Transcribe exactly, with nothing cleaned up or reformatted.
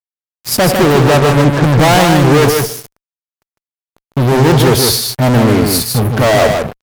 secular government combined with religious enemies of God.